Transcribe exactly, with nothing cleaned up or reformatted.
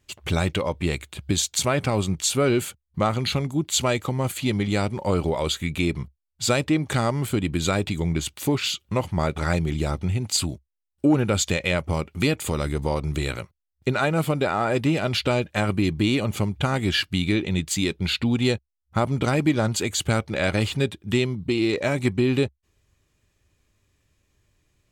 Pleiteobjekt. Bis zweitausendzwölf waren schon gut zwei Komma vier Milliarden Euro ausgegeben. Seitdem kamen für die Beseitigung des Pfuschs nochmal drei Milliarden hinzu, ohne dass der Airport wertvoller geworden wäre. In einer von der A R D-Anstalt R B B und vom Tagesspiegel initiierten Studie haben drei Bilanzexperten errechnet, dem B E R-Gebilde